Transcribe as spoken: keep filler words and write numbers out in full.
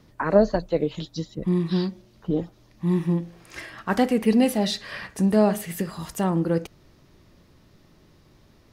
арван сард яг эхэлж ирсэн. Аа. Тийм. Аа. Одоо тэгээ тэрнээс хойш зөндөө бас хэсэг хугацаа өнгөрөөд